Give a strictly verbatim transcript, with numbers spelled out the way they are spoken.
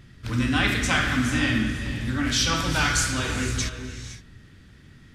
When the knife attack comes in, you're going to shuffle back slightly.